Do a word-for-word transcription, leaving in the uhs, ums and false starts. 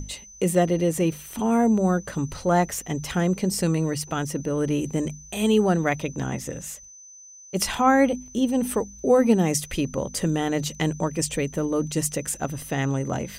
is that it is a far more complex and time-consuming responsibility than anyone recognizes. It's hard even for organized people to manage and orchestrate the logistics of a family life.